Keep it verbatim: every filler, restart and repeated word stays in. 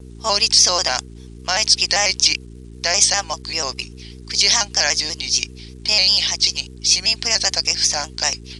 法律相談、毎月だいいち、だいさん木曜日、くじはんからじゅうにじ、定員はちにん、市民プラザ竹府さんかい。